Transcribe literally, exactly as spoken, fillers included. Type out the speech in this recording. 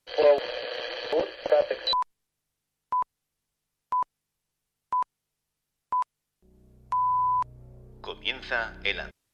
Road traffic. Comienza el